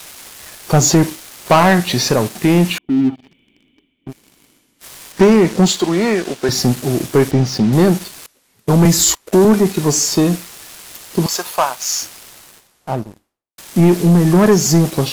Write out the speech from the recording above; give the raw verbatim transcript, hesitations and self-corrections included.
fazer parte, ser autêntico, ter, construir o pertencimento é uma escolha que você, que você faz ali. E o melhor exemplo, acho